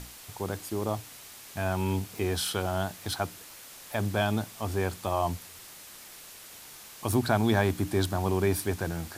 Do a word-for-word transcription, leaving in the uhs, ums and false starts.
a korrekcióra, és, és hát ebben azért a, az ukrán újjáépítésben való részvételünk,